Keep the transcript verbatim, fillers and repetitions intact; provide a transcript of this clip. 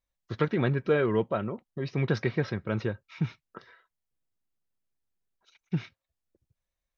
Pues prácticamente toda Europa, ¿no? He visto muchas quejas en Francia.